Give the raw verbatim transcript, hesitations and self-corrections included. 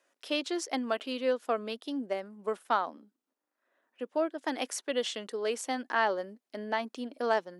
Cages and material for making them were found. Report of an expedition to Laysan Island in nineteen eleven